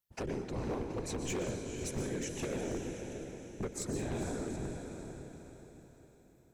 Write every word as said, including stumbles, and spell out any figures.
Tady to mám pocit, že jsme ještě obecně